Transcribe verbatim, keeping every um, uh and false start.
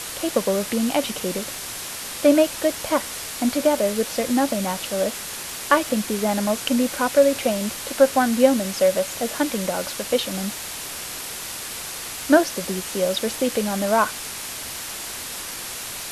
capable of being educated. They make good pets, and together with certain other naturalists, I think these animals can be properly trained to perform yeoman service as hunting dogs for fishermen. Most of these seals were sleeping on the rocks.